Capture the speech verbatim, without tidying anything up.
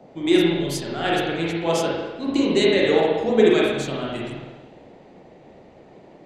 mesmo com cenários, para que a gente possa entender melhor como ele vai funcionar dentro